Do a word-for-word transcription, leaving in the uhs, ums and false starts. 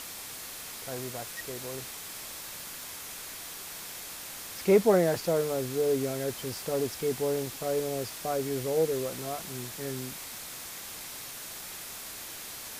Try to be back to skateboarding. Skateboarding I started when I was really young. I just started skateboarding probably when I was five years old or whatnot, and, and